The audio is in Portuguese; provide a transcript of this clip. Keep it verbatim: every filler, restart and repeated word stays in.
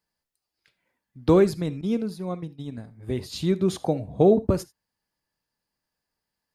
Dois meninos e uma menina vestidos com roupas